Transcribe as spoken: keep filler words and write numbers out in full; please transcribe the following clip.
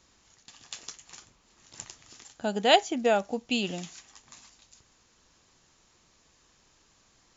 когда тебя купили